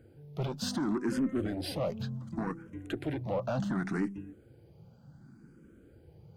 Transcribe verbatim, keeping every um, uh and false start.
but it still isn't within sight, or, to put it more accurately,